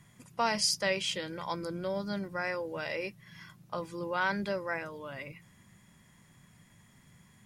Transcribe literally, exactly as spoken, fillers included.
By a station on the Northern Railway of Luanda Railway.